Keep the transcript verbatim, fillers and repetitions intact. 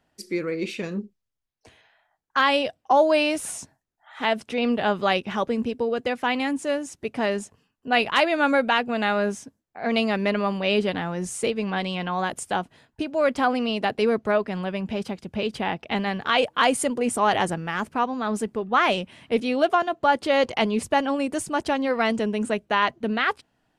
inspiration? I always have dreamed of like helping people with their finances, because like I remember back when I was earning a minimum wage and I was saving money and all that stuff, people were telling me that they were broke and living paycheck to paycheck. And then I, I simply saw it as a math problem. I was like, but why? If you live on a budget and you spend only this much on your rent and things like that, the math